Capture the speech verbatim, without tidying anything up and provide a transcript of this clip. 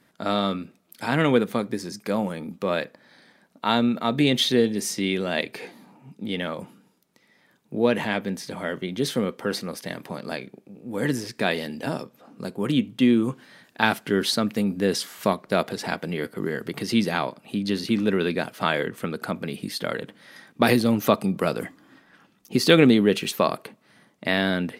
Um, I don't know where the fuck this is going, but I'm I'll be interested to see, like, you know, what happens to Harvey just from a personal standpoint. Like, where does this guy end up? Like, what do you do after something this fucked up has happened to your career? Because he's out. He just he literally got fired from the company he started by his own fucking brother. He's still gonna be rich as fuck, and